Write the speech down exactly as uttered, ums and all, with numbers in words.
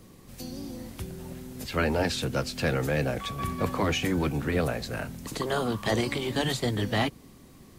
It's very nice, sir. That's tailor-made, actually. Of course, you wouldn't realize that. It's a novel, Paddy, because you got to send it back.